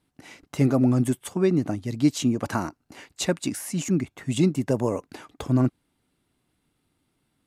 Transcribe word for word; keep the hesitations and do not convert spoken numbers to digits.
Tengam nganju 초wen이 당 열개 칭유바타 첩직 시중의 투진 디더버 토낭